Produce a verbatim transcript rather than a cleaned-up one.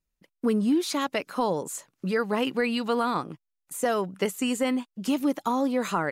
When you shop at Kohl's, you're right where you belong. So this season, give with all your heart